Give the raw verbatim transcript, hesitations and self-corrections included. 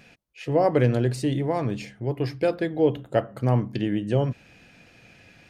Швабрин Алексей Иваныч вот уж пятый год как к нам переведен.